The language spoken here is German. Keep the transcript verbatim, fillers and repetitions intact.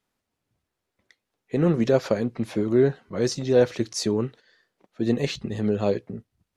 Hin und wieder verenden Vögel, weil sie die Reflexion für den echten Himmel halten.